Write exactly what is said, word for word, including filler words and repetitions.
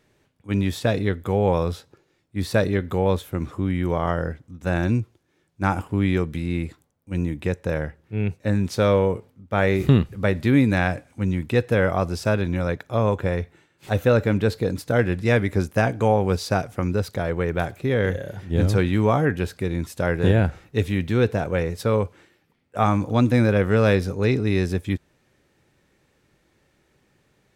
when you set your goals, you set your goals from who you are then, not who you'll be when you get there. Mm. And so by hmm. by doing that, when you get there, all of a sudden you're like, oh, okay, I feel like I'm just getting started. Yeah, because that goal was set from this guy way back here. Yeah. Yeah. And so you are just getting started yeah. if you do it that way. So um, one thing that I've realized lately is if you